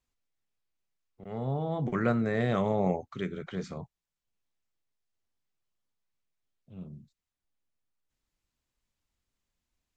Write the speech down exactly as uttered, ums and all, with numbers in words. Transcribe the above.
어, 몰랐네. 어, 그래, 그래, 그래서. 음.